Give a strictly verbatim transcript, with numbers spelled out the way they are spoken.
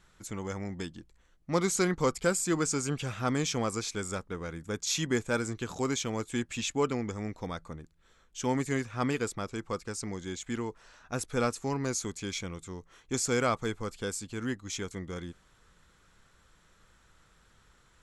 رو بهمون بگید. ما دوست داریم پادکستی رو بسازیم که همه شما ازش لذت ببرید و چی بهتر از این که خود شما توی پیشبردمون بهمون کمک کنید. شما میتونید همه قسمت‌های پادکست موج اچ پی رو از پلتفرم صوتی شنوتو یا سایر اپ‌های پادکستی که روی گوشیاتون دارید